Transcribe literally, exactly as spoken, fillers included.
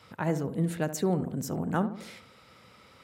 Also Inflation und so, ne?